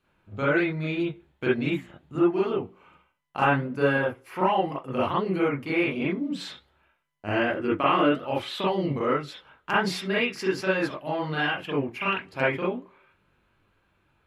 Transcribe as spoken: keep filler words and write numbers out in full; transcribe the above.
bury me beneath the willow. And uh, from The Hunger Games, uh, The Ballad of Songbirds and Snakes, it says on the actual track title.